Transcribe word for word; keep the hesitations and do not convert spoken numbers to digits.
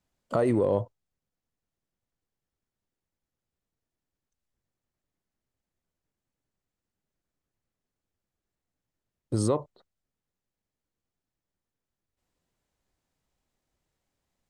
ايوه اه. بالظبط.